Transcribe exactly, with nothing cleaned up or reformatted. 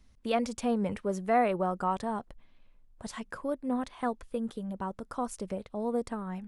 The entertainment was very well got up, but I could not help thinking about the cost of it all the time.